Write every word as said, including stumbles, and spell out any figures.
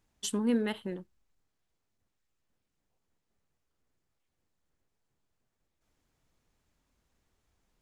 مش مهم احنا.